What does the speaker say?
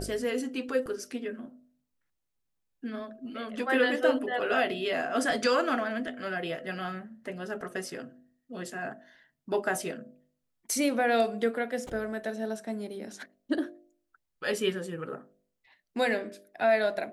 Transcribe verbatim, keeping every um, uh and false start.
O sea, hacer ese tipo de cosas que yo no, no, no, yo Bueno, creo que eso es tampoco lo verdad. haría. O sea, yo normalmente no lo haría, yo no tengo esa profesión o esa vocación. Sí, pero yo creo que es peor meterse a las cañerías. Pues sí, eso sí es verdad. Bueno, a ver otra.